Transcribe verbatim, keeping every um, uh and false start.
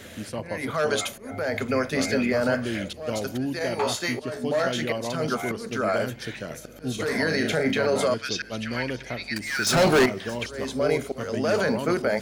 Community Harvest Food Bank of Northeast Indiana launched the fifth annual statewide March Against Hunger Food Drive. Straight year, the Attorney General's office has joined Feeding Indiana's Hungry to raise money for eleven food banks.